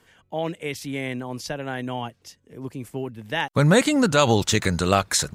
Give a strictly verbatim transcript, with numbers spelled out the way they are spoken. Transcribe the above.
on S E N on Saturday night. Looking forward to that. When making the double chicken deluxe at